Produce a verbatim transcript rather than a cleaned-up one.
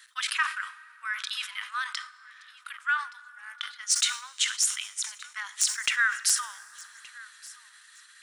what capital, were it even in London, could rumble around it as tumultuously as Macbeth's perturbed soul?